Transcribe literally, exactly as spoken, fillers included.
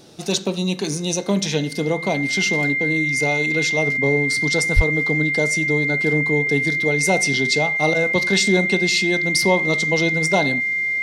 I też pewnie nie, nie zakończy się ani w tym roku, ani w przyszłym, ani pewnie i za ileś lat, bo współczesne formy komunikacji idą na kierunku tej wirtualizacji życia, ale podkreśliłem kiedyś jednym słowem, znaczy może jednym zdaniem.